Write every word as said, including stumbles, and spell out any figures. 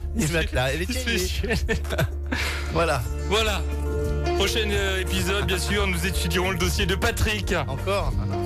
Les matelas et les télés. Voilà. Voilà. Prochain épisode, bien sûr, nous étudierons le dossier de Patrick. Encore.